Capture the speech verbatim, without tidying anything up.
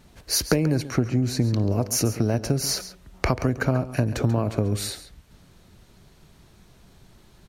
Spain is producing lots of lettuce, paprika and tomatoes.